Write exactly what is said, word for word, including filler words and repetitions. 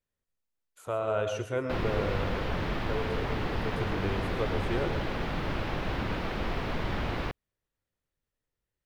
فالشوفان آه، دوت من الأكلات اللي فكرنا فيها.